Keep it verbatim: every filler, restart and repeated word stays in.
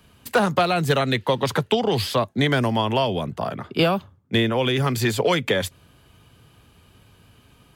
Tähänpä länsirannikkoon, koska Turussa nimenomaan lauantaina. Joo. Niin oli ihan siis oikeasti